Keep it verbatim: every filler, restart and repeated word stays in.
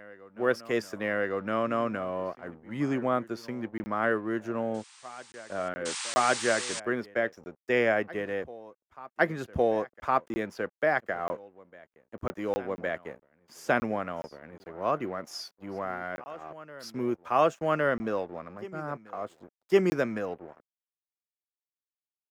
Worst case scenario, I go, no, no, no. I really want this thing to be my original uh, project and bring this back to the day I did it. I can just pull, pop the insert back out and put the old one back in. Send one over. And he's like, well, do you want do you want uh, smooth polished one or a milled one? I'm like, nah, polished. Give me the milled one.